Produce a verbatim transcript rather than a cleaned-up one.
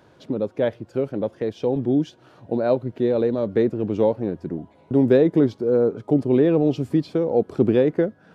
Maar dat krijg je terug en dat geeft zo'n boost om elke keer alleen maar betere bezorgingen te doen. We doen wekelijks, uh, controleren we onze fietsen op gebreken.